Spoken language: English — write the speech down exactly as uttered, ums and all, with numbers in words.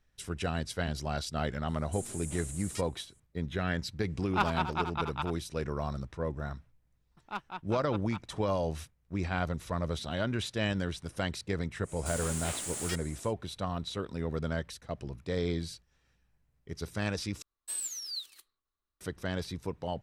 for Giants fans last night, and I'm going to hopefully give you folks in Giants Big Blue Land a little bit of voice later on in the program. What a week twelve we have in front of us. I understand there's the Thanksgiving triple header, and that's what we're going to be focused on, certainly over the next couple of days. It's a fantasy, fantasy football